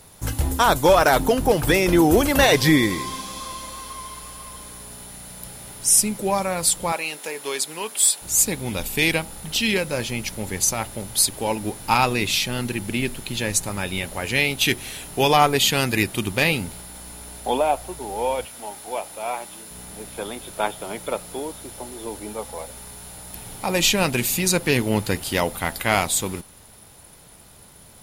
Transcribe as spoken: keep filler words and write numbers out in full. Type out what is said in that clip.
Agora com convênio Unimed. cinco horas e quarenta e dois minutos, segunda-feira, dia da gente conversar com o psicólogo Alexandre Brito, que já está na linha com a gente. Olá, Alexandre, tudo bem? Olá, tudo ótimo, boa tarde, excelente tarde também para todos que estão nos ouvindo agora. Alexandre, fiz a pergunta aqui ao Cacá sobre